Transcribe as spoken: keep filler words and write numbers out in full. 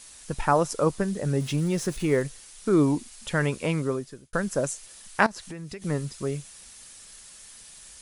The palace opened, and the genius appeared, who, turning angrily to the princess, asked indignantly,